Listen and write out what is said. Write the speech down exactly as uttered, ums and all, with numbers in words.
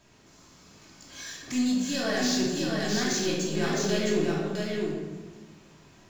Ты не делай ошибки, иначе я тебя удалю, удалю.